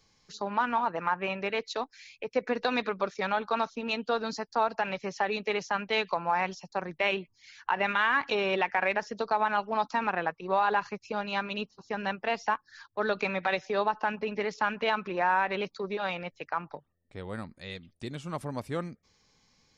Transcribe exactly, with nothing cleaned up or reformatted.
humanos, además de en Derecho, este experto me proporcionó el conocimiento de un sector tan necesario e interesante como es el sector retail. Además, eh, la carrera se tocaban algunos temas relativos a la gestión y administración de empresas, por lo que me pareció bastante interesante ampliar el estudio en este campo. Qué bueno. Eh, ¿Tienes una formación